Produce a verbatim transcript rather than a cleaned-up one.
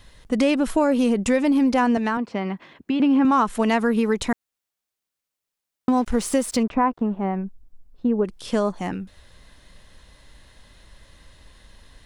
The day before, he had driven him down the mountain, beating him off whenever he returned. If the animal persist in tracking him, he would kill him.